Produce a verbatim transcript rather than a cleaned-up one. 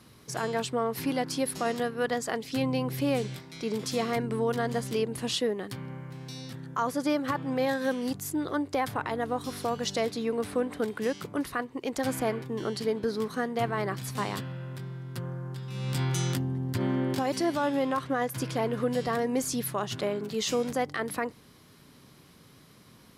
Das Engagement vieler Tierfreunde würde es an vielen Dingen fehlen, die den Tierheimbewohnern das Leben verschönern. Außerdem hatten mehrere Miezen und der vor einer Woche vorgestellte junge Fundhund Glück und fanden Interessenten unter den Besuchern der Weihnachtsfeier. Heute wollen wir nochmals die kleine Hundedame Missy vorstellen, die schon seit Anfang